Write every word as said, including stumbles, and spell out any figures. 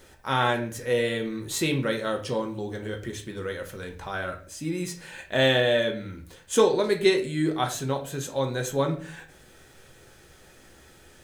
And um, same writer, John Logan, who appears to be the writer for the entire series. Um, so let me get you a synopsis on this one.